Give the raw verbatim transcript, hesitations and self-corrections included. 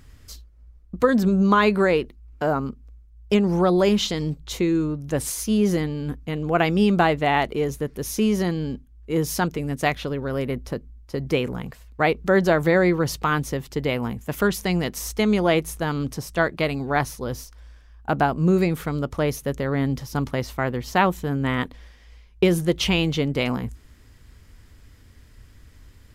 birds migrate um, in relation to the season. And what I mean by that is that the season is something that's actually related to, to day length, right? Birds are very responsive to day length. The first thing that stimulates them to start getting restless about moving from the place that they're in to someplace farther south than that is the change in day length.